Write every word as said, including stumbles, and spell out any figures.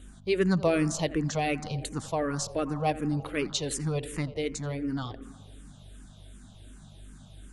Even the bones had been dragged into the forest by the ravening creatures who had fed there during the night.